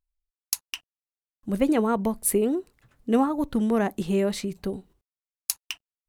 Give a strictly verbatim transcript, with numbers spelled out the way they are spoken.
Mũthenya wa Boxing nĩ wa gũtumũra iheo citũ.